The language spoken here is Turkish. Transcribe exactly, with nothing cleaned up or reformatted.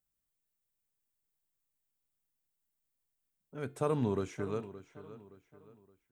Evet, tarımla uğraşıyorlar.